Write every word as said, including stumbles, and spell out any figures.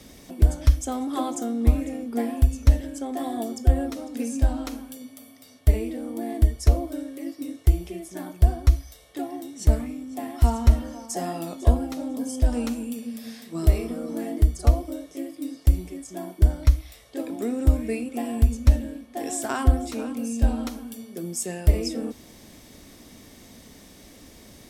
Some hearts are made of grace, some hearts bear from the start. Later when it's over, if you think it's not love, don't some hearts are only one. Later when it's over, if you think it's not love, don't the brutal beating, the silent cheating themselves.